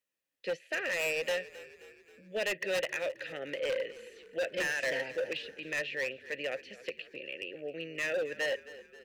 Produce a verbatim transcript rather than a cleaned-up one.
decide what a good outcome is, what matters, exactly. what we should be measuring for the autistic community. Well, we know that